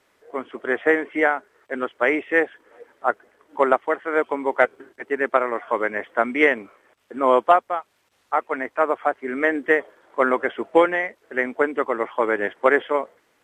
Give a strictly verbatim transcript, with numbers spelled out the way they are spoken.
con su presencia en los países, a, con la fuerza de convocatoria que tiene para los jóvenes. También el nuevo Papa ha conectado fácilmente con lo que supone el encuentro con los jóvenes. Por eso